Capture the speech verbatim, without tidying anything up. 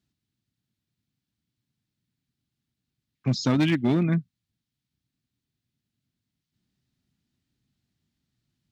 Com saldo de gol, né?